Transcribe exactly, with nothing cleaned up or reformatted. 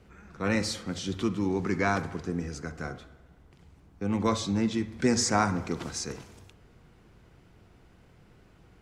Clarencio, antes de tudo, obrigado por ter me resgatado. Eu não gosto nem de pensar no que eu passei.